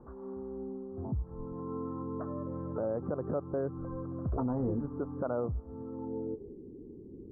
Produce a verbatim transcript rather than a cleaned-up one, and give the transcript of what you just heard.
Sorry, I kind of cut there. Oh, nice. Just, just kind of